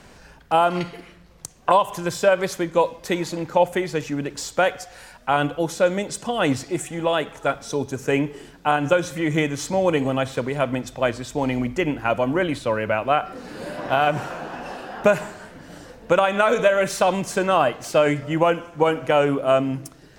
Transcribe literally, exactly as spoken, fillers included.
Um, after the service, we've got teas and coffees, as you would expect, and also mince pies, if you like that sort of thing. And those of you here this morning, when I said we have mince pies this morning, we didn't have. I'm really sorry about that. Um, but, but I know there are some tonight, so you won't, won't go um,